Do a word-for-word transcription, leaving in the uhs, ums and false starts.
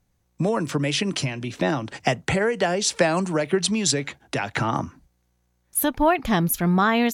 More information can be found at paradise found records music dot com. Support comes from Myers